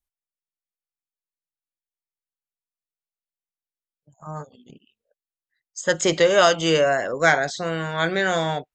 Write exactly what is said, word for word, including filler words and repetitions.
Oh, sta zitto, io oggi, eh, guarda, sono almeno